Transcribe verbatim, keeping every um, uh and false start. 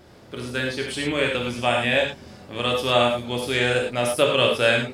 Prezydencie, przyjmuję to wyzwanie. Wrocław głosuje na sto procent.